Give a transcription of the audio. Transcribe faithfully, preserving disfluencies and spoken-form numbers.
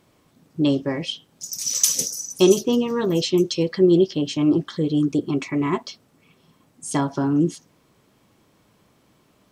neighbors, anything in relation to communication, including the internet, cell phones,